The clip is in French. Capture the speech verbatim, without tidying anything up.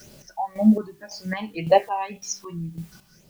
en nombre de personnel et d'appareils disponibles.